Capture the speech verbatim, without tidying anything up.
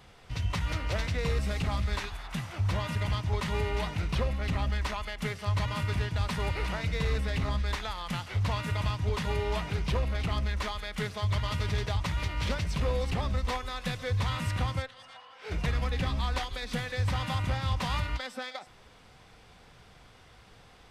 Engage, coming. Want to come and go to Jump and come and come and play some come and visit that show. Engage and come and llama. Want to come and go to Jump and come and come and play some come and visit that. Checks flows coming on and debit hands coming. Anybody got alarm machine? This on my fair man missing.